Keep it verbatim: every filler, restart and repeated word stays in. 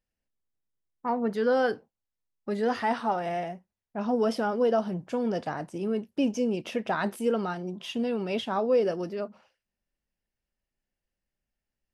啊，我觉得我觉得还好哎。然后我喜欢味道很重的炸鸡，因为毕竟你吃炸鸡了嘛，你吃那种没啥味的，我就